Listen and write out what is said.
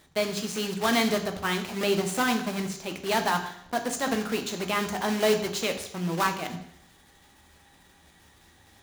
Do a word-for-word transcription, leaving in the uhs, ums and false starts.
Then she seized one end of the plank and made a sign for him to take the other, but the stubborn creature began to unload the chips from the wagon.